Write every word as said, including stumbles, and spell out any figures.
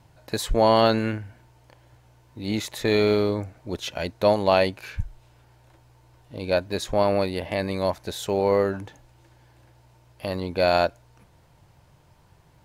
this one, these two, which I don't like. You got this one where you're handing off the sword, and you got